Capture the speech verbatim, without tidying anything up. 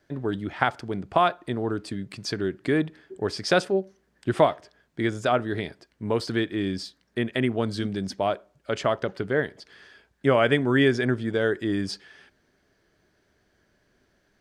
where you have to win the pot in order to consider it good or successful, you're fucked because it's out of your hand. Most of it is in any one zoomed in spot, uh, chalked up to variance. You know, I think Maria's interview there is